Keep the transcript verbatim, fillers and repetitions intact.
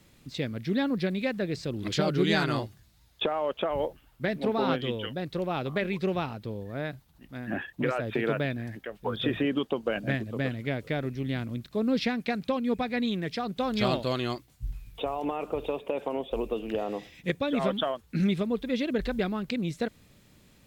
insieme a Giuliano Giannichedda, che saluto. Ciao, ciao Giuliano. Ciao, ciao. Ben trovato, ben trovato, ben ritrovato. Eh? Eh, eh, grazie, stai? Tutto bene? Sì, sì, tutto bene. Bene, tutto bene, bene. Caro Giuliano. Con noi c'è anche Antonio Paganin. Ciao Antonio. Ciao Antonio. Ciao Marco, ciao Stefano, un saluto a Giuliano. E poi ciao, mi, fa, ciao. mi fa molto piacere perché abbiamo anche mister